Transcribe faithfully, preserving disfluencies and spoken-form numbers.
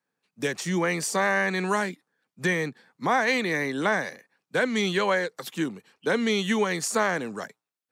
that you ain't signing right, then my auntie ain't lying. That mean your ass, excuse me, that mean you ain't signing right.